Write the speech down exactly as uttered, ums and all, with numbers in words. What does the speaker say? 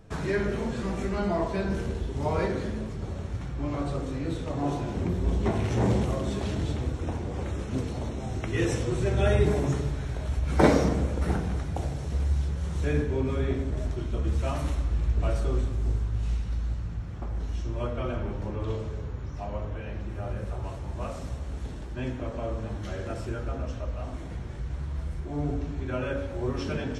Եվ դուք խնդրում եմ արդեն վարեք մնացածը, ես կհանձնեմ։ Ես կուզենայի ձեր բոլորի թույլտվությամբ այսօր շնորհակալ եմ, որ բոլորով հավաքվել ենք իրար հետ համախմբված։ Մենք կատարում ենք հայրենասիրական աշխատանք ու իրար հետ որոշել ենք